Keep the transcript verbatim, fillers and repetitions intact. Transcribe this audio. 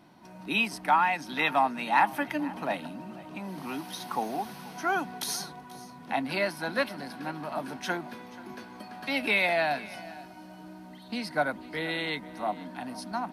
These guys live on the African plain in groups called troops. And here's the littlest member of the troop, Big Ears. He's got a big problem, and it's not